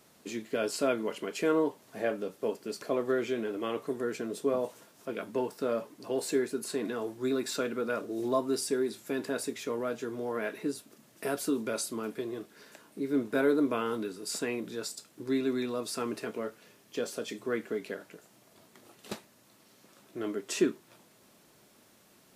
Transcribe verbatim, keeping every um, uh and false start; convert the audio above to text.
As you guys saw, if you watch my channel, I have the both this color version and the monochrome version as well. I got both, uh, the whole series of the Saint Nell. Really excited about that. Love this series. Fantastic show. Roger Moore at his absolute best, in my opinion. Even better than Bond is the Saint. Just really, really love Simon Templar. Just such a great, great character. Number two.